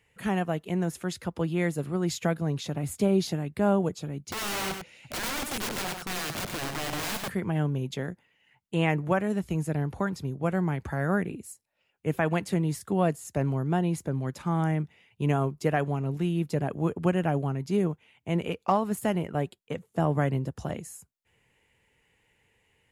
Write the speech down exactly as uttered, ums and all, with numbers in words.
kind of like in those first couple years of really struggling. Should I stay? Should I go? What should I do? And I was like, I have to create my own major. And what are the things that are important to me? What are my priorities? If I went to a new school, I'd spend more money, spend more time. You know, did I want to leave? Did I, wh- what did I want to do? And it, all of a sudden, it like, it fell right into place.